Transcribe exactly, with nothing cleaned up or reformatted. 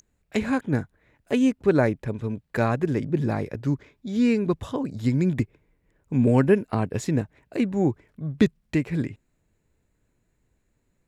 ꯑꯩꯍꯥꯛꯅ ꯑꯌꯦꯛꯄ ꯂꯥꯏ ꯊꯝꯐꯝ ꯀꯥꯗ ꯂꯩꯕ ꯂꯥꯏ ꯑꯗꯨ ꯌꯦꯡꯕ ꯐꯥꯎ ꯌꯦꯡꯅꯤꯡꯗꯦ; ꯃꯣꯗꯔꯟ ꯑꯥꯔꯠ ꯑꯁꯤꯅ ꯑꯩꯕꯨ ꯕꯤꯠ ꯇꯦꯛꯍꯜꯂꯤ ꯫